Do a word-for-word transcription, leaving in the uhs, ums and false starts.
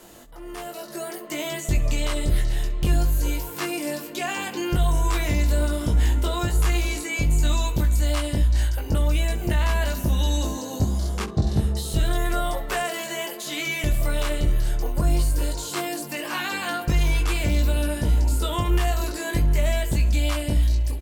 I'm never gonna dance again. Guilty feet have got no rhythm. Though it's easy to pretend, I know you're not a fool. Should've known better than to cheat a friend and waste the chance that I've been given. So I'm never gonna dance again.